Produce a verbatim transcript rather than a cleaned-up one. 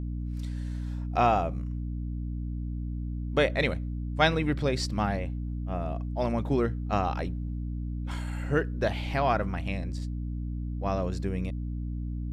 Um, but anyway, finally replaced my uh, all-in-one cooler. Uh, I hurt the hell out of my hands while I was doing it.